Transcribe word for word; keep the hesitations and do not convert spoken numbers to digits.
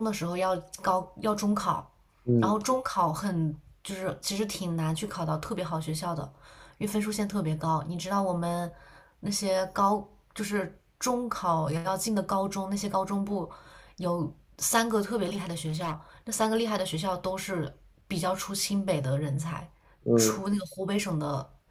的时候要高要中考，然后嗯中考很就是其实挺难去考到特别好学校的，因为分数线特别高。你知道我们那些高就是中考也要进的高中，那些高中部有三个特别厉害的学校，那三个厉害的学校都是比较出清北的人才，嗯出那个湖北省的。